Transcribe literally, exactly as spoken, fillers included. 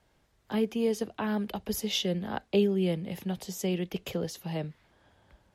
Ideas of armed opposition are alien, if not to say ridiculous, for him.